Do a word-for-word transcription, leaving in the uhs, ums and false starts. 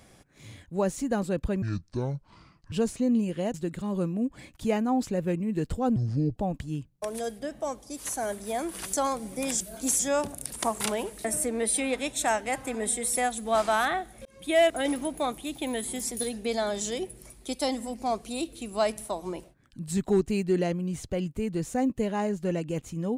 Voici dans un premier temps Jocelyne Lirette de Grand Remous qui annonce la venue de trois nouveaux pompiers. On a deux pompiers qui s'en viennent, qui sont déjà formés. C'est M. Éric Charette et M. Serge Boisvert. Puis il y a un nouveau pompier qui est M. Cédric Bélanger, qui est un nouveau pompier qui va être formé. Du côté de la municipalité de Sainte-Thérèse de la Gatineau,